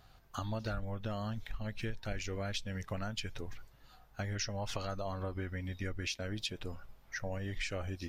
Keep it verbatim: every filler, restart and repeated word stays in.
اما در مورد آنها که تجربه‌اش نمی‌کنند چطور؟ اگر شما فقط آن را ببینید یا بشنوید چطور؟ شما یک شاهدید.